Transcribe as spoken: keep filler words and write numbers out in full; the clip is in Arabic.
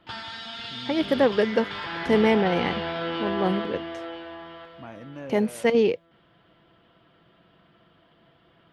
حاجة كده بجد تمامًا يعني، والله بجد. مع إن كان سيء.